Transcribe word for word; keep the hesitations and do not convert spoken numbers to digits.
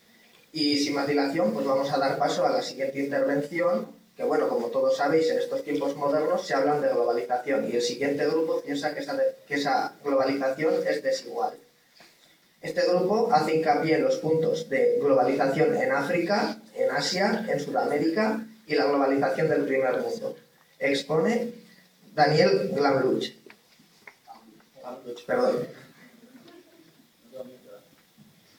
Y sin más dilación, pues vamos a dar paso a la siguiente intervención, que bueno, como todos sabéis, en estos tiempos modernos se hablan de globalización y el siguiente grupo piensa que esa, de, que esa globalización es desigual. Este grupo hace hincapié en los puntos de globalización en África, en Asia, en Sudamérica y la globalización del primer mundo. Expone Daniel Glamluch. Glamluch, perdón.